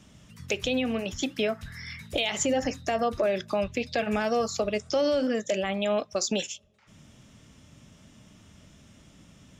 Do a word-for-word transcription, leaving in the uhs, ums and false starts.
pequeño municipio eh, ha sido afectado por el conflicto armado, sobre todo desde el año dos mil.